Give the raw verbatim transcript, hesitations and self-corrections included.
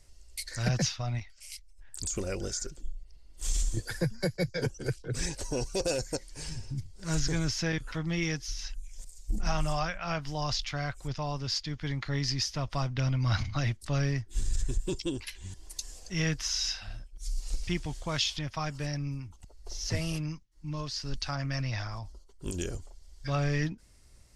That's funny. That's what I listed. I was gonna say, for me, it's, I don't know, I, I've lost track with all the stupid and crazy stuff I've done in my life, but it's, people question if I've been sane most of the time anyhow. Yeah. But